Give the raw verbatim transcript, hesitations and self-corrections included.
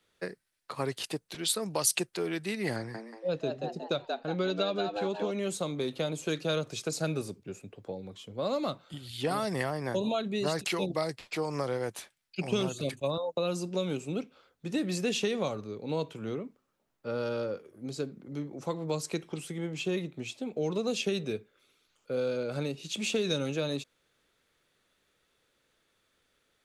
E, hareket ettiriyorsun ama baskette öyle değil yani. Evet evet, bir tık da hani böyle daha böyle pivot oynuyorsan belki hani sürekli her atışta sen de zıplıyorsun topu almak için falan ama hani Yani aynen. normal bir Belki işte o belki onlar evet. şut Onlar bir ölsen tık falan o kadar zıplamıyorsundur. Bir de bizde şey vardı, onu hatırlıyorum. Ee, mesela bir, ufak bir basket kursu gibi bir şeye gitmiştim. Orada da şeydi. Ee, hani hiçbir şeyden önce hani